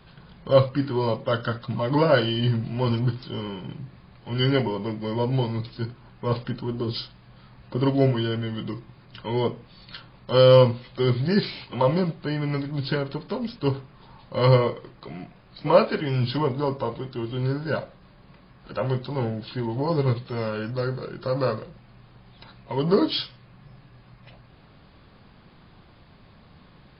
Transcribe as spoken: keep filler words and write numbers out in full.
воспитывала так, как могла, и, может быть, у нее не было другой возможности воспитывать дочь. По-другому я имею в виду. Вот. А, то здесь момент именно заключается в том, что а, с матерью ничего сделать по сути уже нельзя. Потому что, ну, в силу возраста и так далее, и так далее. А вот дочь